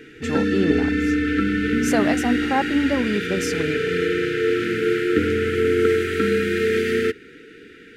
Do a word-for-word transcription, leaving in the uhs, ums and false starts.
emails. So as I'm prepping to leave this week,